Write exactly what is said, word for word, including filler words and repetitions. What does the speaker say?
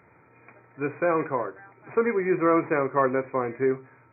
the sound card. Some people use their own sound card, and that's fine too.